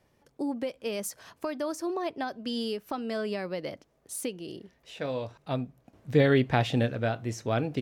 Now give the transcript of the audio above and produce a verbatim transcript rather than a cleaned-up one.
Ube is, for those who might not be familiar with it. Siggy. Sure. I'm very passionate about this one